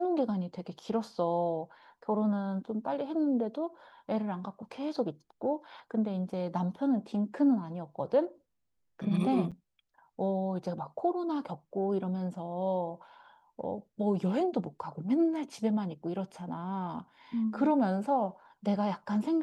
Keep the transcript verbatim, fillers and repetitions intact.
신혼 기간이 되게 길었어. 결혼은 좀 빨리 했는데도 애를 안 갖고 계속 있고, 근데 이제 남편은 딩크는 아니었거든? 근데, 음, 어, 이제 막 코로나 겪고 이러면서, 어, 뭐 여행도 못 가고 맨날 집에만 있고 이렇잖아. 음, 그러면서 내가 약간